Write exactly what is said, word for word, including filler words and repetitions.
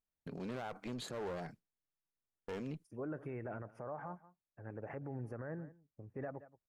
ونلعب جيم سوا يعني. فاهمني؟ بس بقول لك ايه، لا انا بصراحه انا اللي بحبه من زمان كان في لعبه